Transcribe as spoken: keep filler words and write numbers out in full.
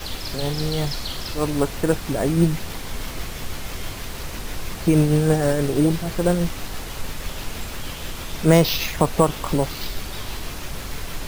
ثانية يلا كده في العيد ممكن نقول مثلا. ماشي فكرت خلاص.